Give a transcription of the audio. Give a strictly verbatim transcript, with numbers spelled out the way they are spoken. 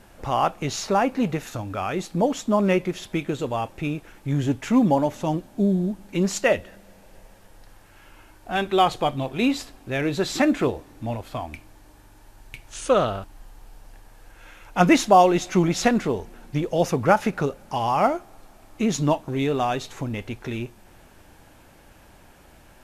part is slightly diphthongized. Most non-native speakers of R P use a true monophthong oo instead. And last but not least, there is a central monophthong, fur. And this vowel is truly central. The orthographical R is not realized phonetically